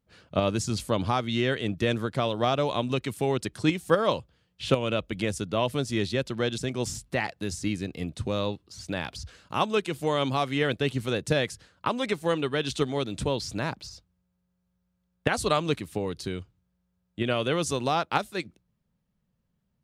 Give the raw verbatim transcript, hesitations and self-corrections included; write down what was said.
Uh, this is from Javier in Denver, Colorado. I'm looking forward to Cleve Ferrell showing up against the Dolphins. He has yet to register a single stat this season in twelve snaps. I'm looking for him, Javier, and thank you for that text. I'm looking for him to register more than twelve snaps. That's what I'm looking forward to. You know, there was a lot. I think